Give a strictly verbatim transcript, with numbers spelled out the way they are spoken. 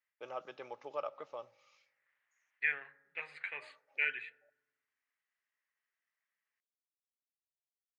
bin halt mit dem Motorrad abgefahren. Ja, das ist krass, ehrlich.